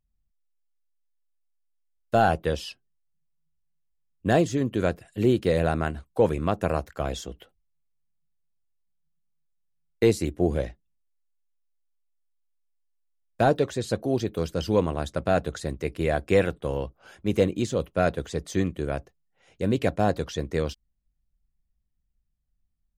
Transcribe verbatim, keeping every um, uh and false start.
Päätös. Näin syntyvät liike-elämän kovimmat ratkaisut. Esipuhe. Päätöksessä kuusitoista suomalaista päätöksentekijää kertoo, miten isot päätökset syntyvät ja mikä päätöksenteossa